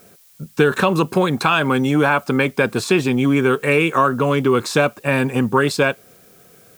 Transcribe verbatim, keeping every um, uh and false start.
there comes a point in time when you have to make that decision. You either A, are going to accept and embrace that